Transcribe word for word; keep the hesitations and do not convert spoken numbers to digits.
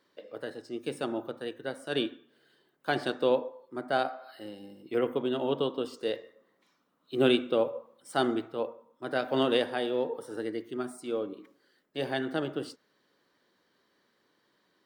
私たちに今朝もお語りくださり、感謝とまた、えー、喜びの応答として祈りと賛美とまたこの礼拝をお捧げできますように、礼拝のためとして